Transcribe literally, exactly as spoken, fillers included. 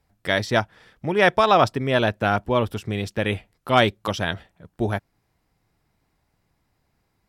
Ja mulla jäi palavasti mieleen tämä puolustusministeri Kaikkosen puhe.